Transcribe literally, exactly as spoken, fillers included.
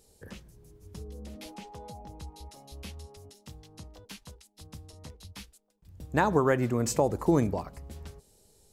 Now we're ready to install the cooling block.